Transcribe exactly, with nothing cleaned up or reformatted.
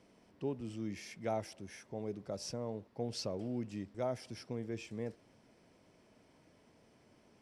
todos os gastos com educação, com saúde, gastos com investimento.